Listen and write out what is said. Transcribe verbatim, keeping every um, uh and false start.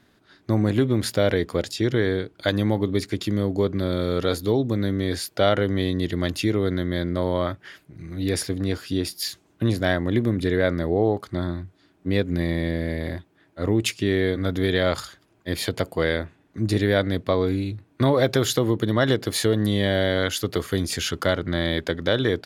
Ну, мы любим старые квартиры. Они могут быть какими угодно раздолбанными, старыми, неремонтированными, но м, если в них есть, ну, не знаю, мы любим деревянные окна, медные ручки на дверях и все такое, деревянные полы. Ну, это, чтобы вы понимали, это все не что-то фэнси, шикарное и так далее.